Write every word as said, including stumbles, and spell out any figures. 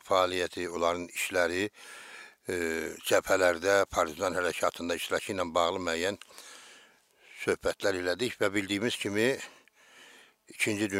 fəaliyyəti, onların işləri, e, cəbhələrdə, partizan hərəkatında iştirakı ilə bağlı müəyyən söhbətlər elədik və bildiyimiz kimi İkinci Dünya